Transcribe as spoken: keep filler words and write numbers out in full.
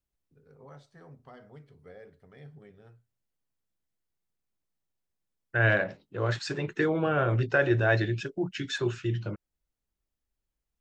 Eu acho que tem um pai muito velho, também é ruim, né? É, eu acho que você tem que ter uma vitalidade ali pra você curtir com seu filho também.